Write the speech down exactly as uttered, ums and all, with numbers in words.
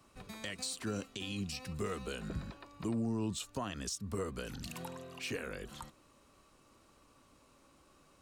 Extra aged bourbon. The world's finest bourbon. Share it.